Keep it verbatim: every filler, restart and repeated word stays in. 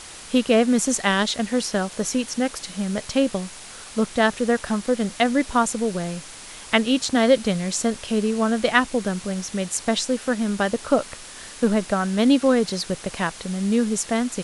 He gave Missus Ashe and herself the seats next to him at table, looked after their comfort in every possible way, and each night at dinner sent Katy one of the apple dumplings made specially for him by the cook, who had gone many voyages with the captain and knew his fancy.